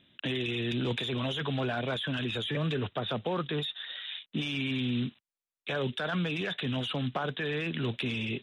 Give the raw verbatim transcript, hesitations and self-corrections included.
eh, lo que se conoce como la racionalización de los pasaportes y que adoptaran medidas que no son parte de lo que